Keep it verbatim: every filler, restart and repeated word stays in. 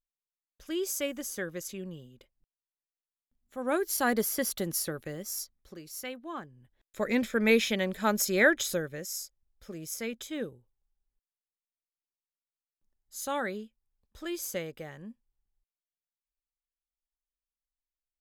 Please say the service you need. For roadside assistance service, please say one. For information and concierge service, please say two. Sorry, please say again.